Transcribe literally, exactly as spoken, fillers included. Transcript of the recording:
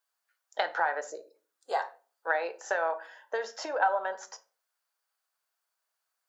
and privacy. Yeah. Right? So there's two elements